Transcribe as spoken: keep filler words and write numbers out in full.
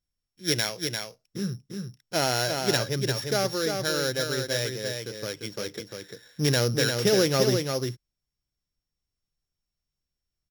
you know, you know, uh, you know, him you know, discovering him her and everything. everything and it's just like he's like, he's like, you know, they're you know, killing, they're all, killing these, all these